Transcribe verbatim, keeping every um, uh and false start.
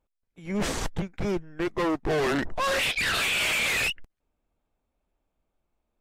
You stinky nigger boy.